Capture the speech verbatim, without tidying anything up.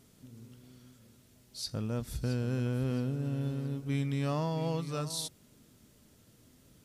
سلف بی نیاز است